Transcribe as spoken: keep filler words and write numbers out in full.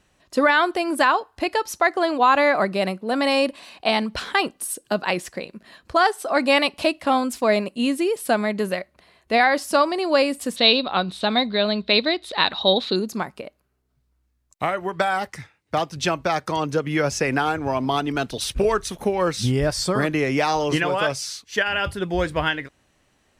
To round things out, pick up sparkling water, organic lemonade, and pints of ice cream, plus organic cake cones for an easy summer dessert. There are so many ways to save on summer grilling favorites at Whole Foods Market. All right, we're back. About to jump back on W S A nine. We're on Monumental Sports, of course. Yes, sir. Randy Ayala is with what? us. Shout out to the boys behind the